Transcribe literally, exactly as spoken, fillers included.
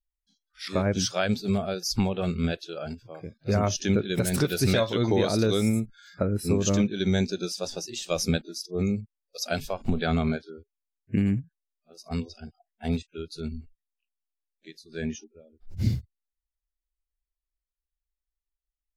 beschreiben? Wir beschreiben es immer als Modern Metal einfach. Okay. Also ja, bestimmte das, Elemente das des Metalcores drin, alles so, bestimmte Elemente des was weiß ich was Metals drin. Das ist einfach moderner Metal. Mhm. Alles andere ist einfach eigentlich Blödsinn. Geht so sehr in die Schublade.